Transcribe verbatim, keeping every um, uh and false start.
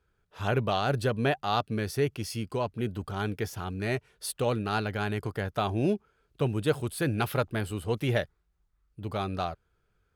ہر بار جب میں آپ میں سے کسی کو اپنی دکان کے سامنے اسٹال نہ لگانے کو کہتا ہوں تو مجھے خود سے نفرت محسوس ہوتی ہے۔ (دکاندار)